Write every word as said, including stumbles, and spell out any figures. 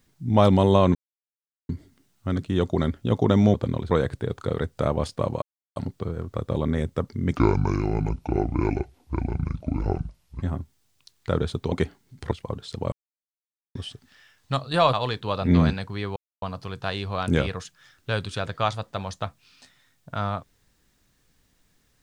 Maailmalla on ainakin jokunen, jokunen muu projekti, jotka yrittää vastaavaa, mutta taitaa olla niin, että mikään ei ole ainakaan vielä, vielä niin kuin ihan, ihan täydessä tuonkin prosvaudessa vai? No joo, oli tuotantoa mm. ennen kuin viime vuonna tuli tämä I H N-virus, löytyi sieltä kasvattamosta. Uh,